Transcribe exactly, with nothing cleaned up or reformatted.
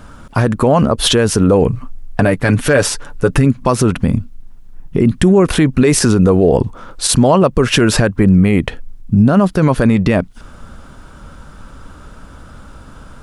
I had gone upstairs alone, and I confess the thing puzzled me. In two or three places in the wall, small apertures had been made, none of them of any depth.